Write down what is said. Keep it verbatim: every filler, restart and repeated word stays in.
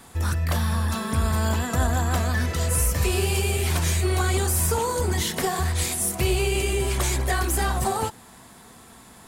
Пока спи, мое солнышко, спи там за окном.